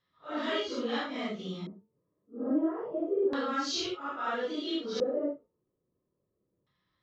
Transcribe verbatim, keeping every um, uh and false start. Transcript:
और हरी चूड़ियां पहनती हैं। महिलाएं इस दिन भगवान शिव और पार्वती की पूजा